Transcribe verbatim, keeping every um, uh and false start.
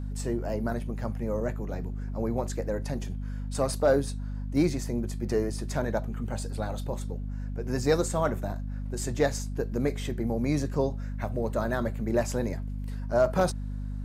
to a management company or a record label, and we want to get their attention. So I suppose the easiest thing to do is to turn it up and compress it as loud as possible. But there's the other side of that that suggests that the mix should be more musical, have more dynamic and be less linear. Uh,